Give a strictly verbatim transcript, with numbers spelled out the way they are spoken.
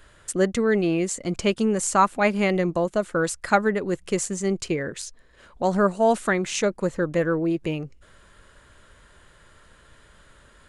slid to her knees, and taking the soft white hand in both of hers, covered it with kisses and tears, while her whole frame shook with her bitter weeping.